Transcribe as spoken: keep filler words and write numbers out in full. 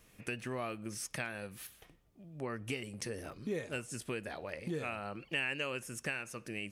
the drugs kind of were getting to him. Yeah. Let's just put it that way. Yeah. Um, now, I know this is kind of something they